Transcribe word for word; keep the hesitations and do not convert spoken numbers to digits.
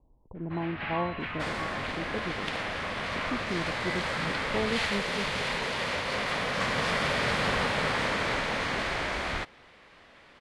in the minds of all these other contributors. The teaching of the Buddha is fully consistent.